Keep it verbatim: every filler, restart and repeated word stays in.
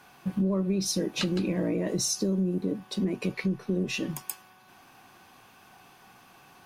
More research in the area is still needed to make a conclusion.